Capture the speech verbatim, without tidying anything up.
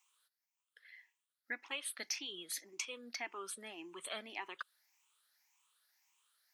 Replace the T's in Tim Tebow's name with any other